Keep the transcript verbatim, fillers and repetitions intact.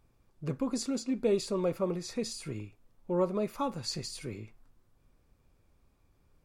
The book is loosely based on my family's history, or rather my father's history.